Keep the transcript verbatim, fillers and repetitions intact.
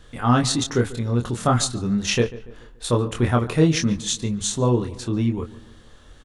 The ice is drifting a little faster than the ship, so that we have occasionally to steam slowly to leeward.